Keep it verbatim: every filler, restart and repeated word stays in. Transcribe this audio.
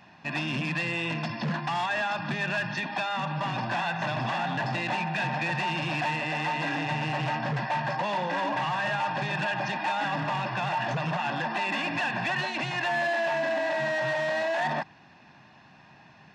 रे आया बिरज का बाका संभाल तेरी गगरी रे, ओ आया बिरज का बाका संभाल तेरी गगरी रे।